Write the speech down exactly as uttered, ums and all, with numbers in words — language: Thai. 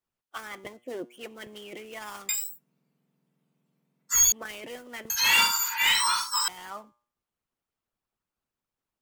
อ่านหนังสือพิมพ์วันนี้หรือยังไหมเรื่องนั้นแล้ว